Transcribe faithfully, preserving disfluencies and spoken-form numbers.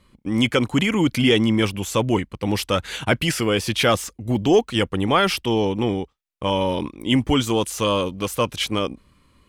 не конкурируют ли они между собой? Потому что, описывая сейчас гудок, я понимаю, что, ну, э, им пользоваться достаточно